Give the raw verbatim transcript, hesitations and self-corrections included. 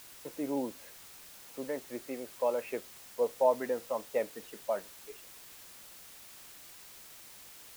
If the rules, students receiving scholarships were forbidden from championship participation.